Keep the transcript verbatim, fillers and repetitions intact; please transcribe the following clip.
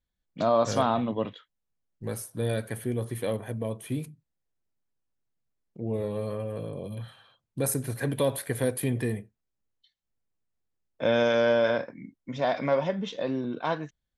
اه، اسمع عنه برضو. بس ده كافيه لطيف قوي، بحب اقعد فيه. و بس انت بتحب تقعد في كافيهات فين تاني؟ آه مش ع... ما بحبش القعدة